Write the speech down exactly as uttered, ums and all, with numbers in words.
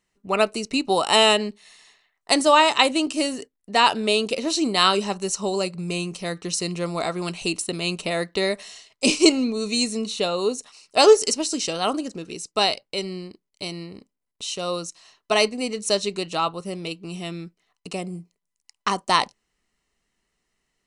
one up these people. And and so I, I think his that main, especially now you have this whole like main character syndrome where everyone hates the main character in movies and shows, or at least especially shows. I don't think it's movies, but in in shows. But I think they did such a good job with him, making him again at that